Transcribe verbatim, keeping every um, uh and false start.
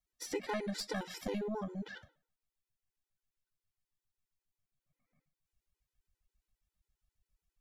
It's the kind of stuff they want.